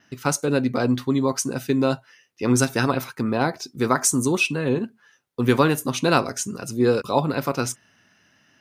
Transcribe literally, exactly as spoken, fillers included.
Fassbender, die beiden Tonyboxen-Erfinder, die haben gesagt, wir haben einfach gemerkt, wir wachsen so schnell und wir wollen jetzt noch schneller wachsen. Also wir brauchen einfach das